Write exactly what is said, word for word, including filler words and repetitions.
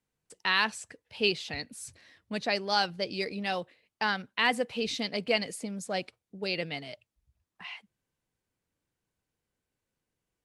ask patients, which I love that you're, you know, um, as a patient, again, it seems like, wait a minute,